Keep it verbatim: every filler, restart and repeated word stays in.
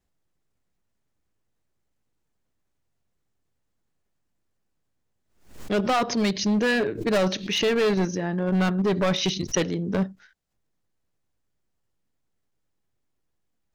Ya dağıtımı için de birazcık bir şey veririz yani. Önemli değil bahşiş niteliğinde.